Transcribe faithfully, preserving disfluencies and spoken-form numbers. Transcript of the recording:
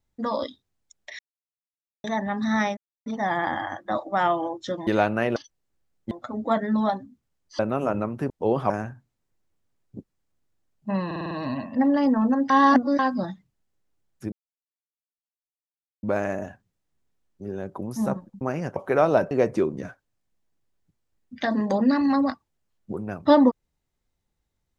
Đội. Thế là năm hai, thế là đậu vào trường Vậy là nay là, không quân luôn. là nó là năm thứ ủa học à? Ừ, năm nay nó năm ta ba rồi. Thứ ba. Vậy là cũng Ừ, sắp mấy à? Cái đó là ra trường nhỉ? tầm bốn năm không ạ? Bốn năm. Hơn bốn.